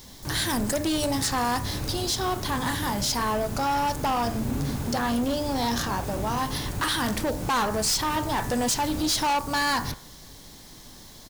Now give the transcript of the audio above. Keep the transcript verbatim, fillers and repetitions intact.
อาหารก็ดีนะคะพี่ชอบทั้งอาหารเช้าแล้วก็ตอน dining เลยค่ะแบบว่าอาหารถูกปากรสชาติเนี่ยเป็นรสชาติที่พี่ชอบมาก